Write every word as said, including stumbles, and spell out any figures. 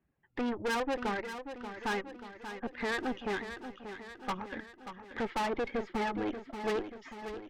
The well-regarded, silent, apparently caring father provided his family rapes,